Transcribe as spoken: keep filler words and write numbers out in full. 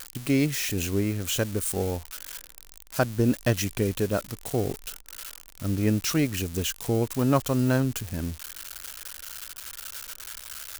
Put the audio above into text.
The Guiche, as we have said before, had been educated at the court, and the intrigues of this court were not unknown to him.